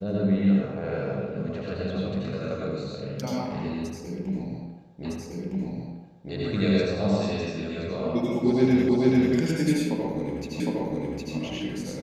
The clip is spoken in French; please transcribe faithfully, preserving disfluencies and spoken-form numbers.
Ah oui, heu, l'interprétation était très précoce Ah, et extrêmement, extrêmement. et les prix des restaurants, c'est c'est De dérisoire. proposer de proposer de très par rapport au petit marché comme ça.